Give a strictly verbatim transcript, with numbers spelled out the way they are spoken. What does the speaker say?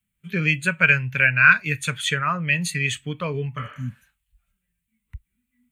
S'utilitza per entrenar i excepcionalment s'hi disputa algun partit.